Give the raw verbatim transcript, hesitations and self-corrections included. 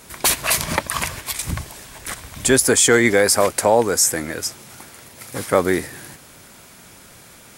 Just to show you guys how tall this thing is. It probably